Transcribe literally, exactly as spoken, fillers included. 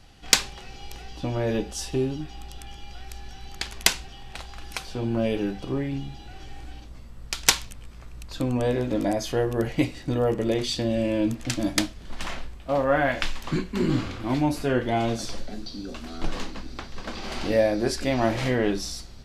Tomb Raider two, Tomb Raider three, Tomb Raider The Last Revelation. Alright, almost there, guys. Yeah, this game right here is